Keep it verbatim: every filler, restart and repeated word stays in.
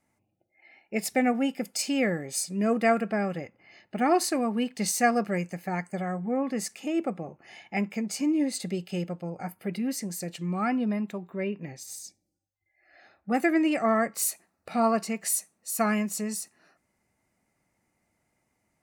It's been a week of tears, no doubt about it, but also a week to celebrate the fact that our world is capable and continues to be capable of producing such monumental greatness. Whether in the arts, politics, sciences,